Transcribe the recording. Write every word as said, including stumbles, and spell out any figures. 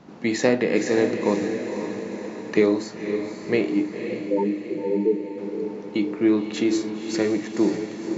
Beside the excellent cocktails, make it eat grilled cheese sandwich too.